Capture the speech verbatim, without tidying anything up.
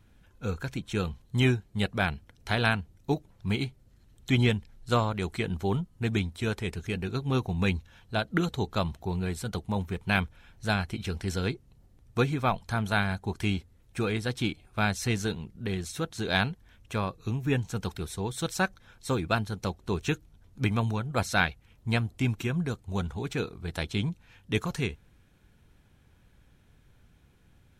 ở các thị trường như Nhật Bản, Thái Lan, Úc, Mỹ. Tuy nhiên, do điều kiện vốn nên Bình chưa thể thực hiện được ước mơ của mình là đưa thổ cẩm của người dân tộc Mông Việt Nam ra thị trường thế giới. Với hy vọng tham gia cuộc thi chuỗi giá trị và xây dựng đề xuất dự án cho ứng viên dân tộc thiểu số xuất sắc do Ủy ban Dân tộc tổ chức, Bình mong muốn đoạt giải nhằm tìm kiếm được nguồn hỗ trợ về tài chính để có thể